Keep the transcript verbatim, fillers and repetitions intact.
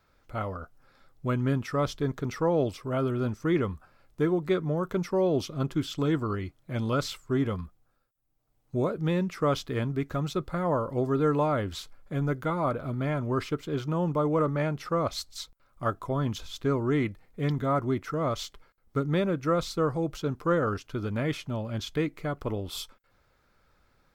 Power. When men trust in controls rather than freedom, they will get more controls unto slavery and less freedom. What men trust in becomes the power over their lives, and the God a man worships is known by what a man trusts. Our coins still read, "In God we trust," but men address their hopes and prayers to the national and state capitals.